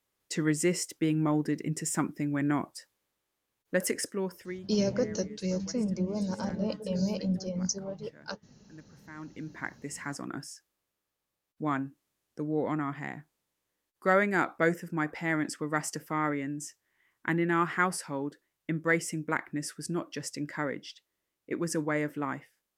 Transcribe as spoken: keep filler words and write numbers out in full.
to resist being molded into something we're not. Let's explore three key iya gatatu areas where yatsindiwe Western na ale society eme has ingenzi our wari culture at- and the profound impact this has on us. One, the war on our hair. Growing up, both of my parents were Rastafarians, and in our household, embracing blackness was not just encouraged, it was a way of life.